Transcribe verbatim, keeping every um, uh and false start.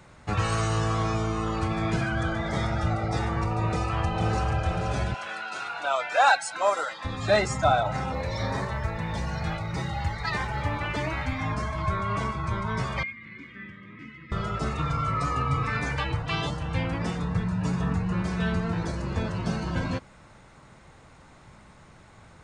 Now that's motoring, J style.